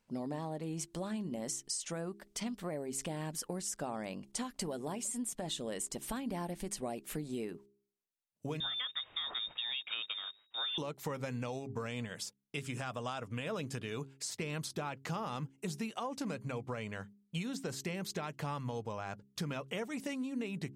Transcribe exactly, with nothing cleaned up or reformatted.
abnormalities, blindness, stroke, temporary scabs, or scarring. Talk to a licensed specialist to find out if it's right for you. When look for the no-brainers. If you have a lot of mailing to do, Stamps dot com is the ultimate no-brainer. Use the Stamps dot com mobile app to mail everything you need to